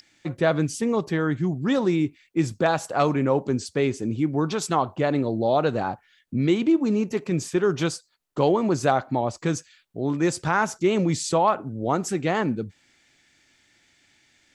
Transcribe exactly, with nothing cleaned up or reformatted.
Devin Singletary, who really is best out in open space, and he we're just not getting a lot of that. Maybe we need to consider just going with Zach Moss, because this past game we saw it once again. The